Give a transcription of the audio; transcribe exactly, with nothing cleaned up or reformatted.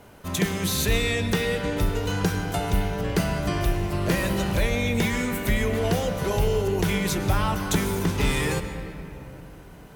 To send it, and the pain you feel won't go. He's about to